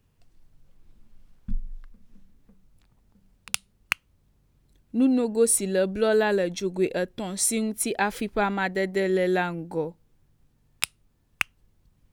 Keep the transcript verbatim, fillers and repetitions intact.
Nunogo si le blɔ la le dzogoe etɔ̃ si ŋuti afi ƒe amadede le la ŋgɔ.